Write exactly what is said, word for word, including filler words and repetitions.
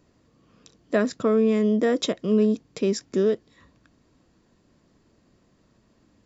Does Coriander Chutney Taste Good?